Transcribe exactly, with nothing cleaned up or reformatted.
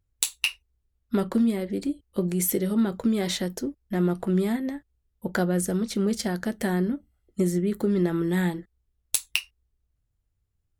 makumi abiri ogiisireho makumi ashatu na makumi ana okabazamu kimwe kya kataano niziba ikumi na munaana.